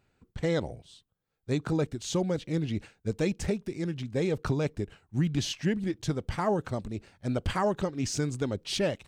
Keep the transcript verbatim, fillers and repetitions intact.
panels. They've collected so much energy that they take the energy they have collected, redistribute it to the power company, and the power company sends them a check